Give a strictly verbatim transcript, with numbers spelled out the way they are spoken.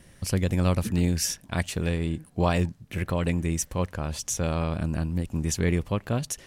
Also getting a lot of news actually while recording these podcasts uh, and, and making these radio podcasts.